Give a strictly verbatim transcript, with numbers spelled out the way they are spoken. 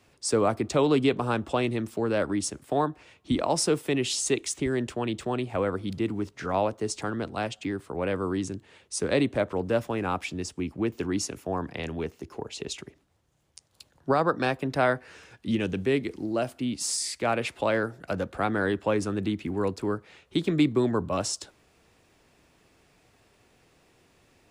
So I could totally get behind playing him for that recent form. He also finished sixth here in twenty twenty. However, he did withdraw at this tournament last year for whatever reason. So Eddie Pepperell, definitely an option this week with the recent form and with the course history. Robert McIntyre, you know, the big lefty Scottish player uh, that primarily plays on the D P World Tour, he can be boom or bust.